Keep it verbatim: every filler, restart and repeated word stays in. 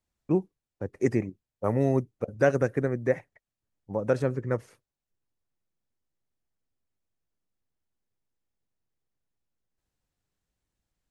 له بتقتل، بموت، بتدغدغ كده من الضحك، ما بقدرش امسك نفسي.